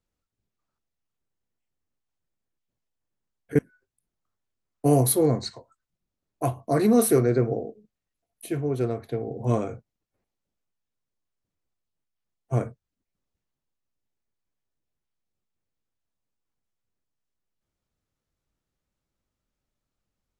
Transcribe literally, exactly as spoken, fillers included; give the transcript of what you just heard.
え、ああ、そうなんですか。あ、ありますよね、でも。地方じゃなくても。はい。はい。